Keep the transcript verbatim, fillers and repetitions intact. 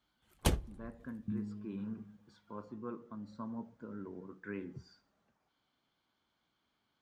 Backcountry skiing is possible on some of the lower trails.